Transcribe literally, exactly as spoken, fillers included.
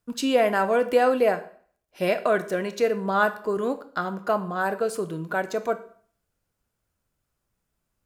आमची येणावळ देंवल्या, हे अडचणीचेर मात करूंक आमकां मार्ग सोदून काडचे पड